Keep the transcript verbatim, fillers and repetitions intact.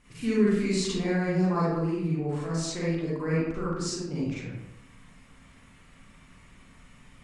If you refuse to marry him, I believe you will frustrate the great purpose of nature.